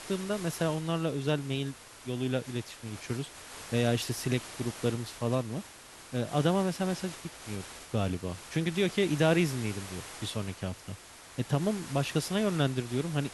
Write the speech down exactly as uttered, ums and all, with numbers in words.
baktığımda mesela onlarla özel mail yoluyla iletişime geçiyoruz. Veya işte Slack gruplarımız falan var. Ee, adama mesela mesaj gitmiyor galiba. Çünkü diyor ki idari izinliydim diyor bir sonraki hafta. E tamam başkasına yönlendir diyorum. Hani